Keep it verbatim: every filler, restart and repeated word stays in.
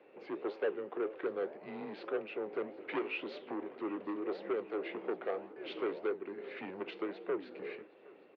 Postawią kropkę nad i skończą ten pierwszy spór, który był, rozpętał się po Cannes, czy to jest dobry film, czy to jest polski film.